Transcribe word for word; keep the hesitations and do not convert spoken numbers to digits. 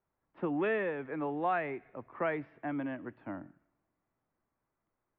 to live in the light of Christ's imminent return.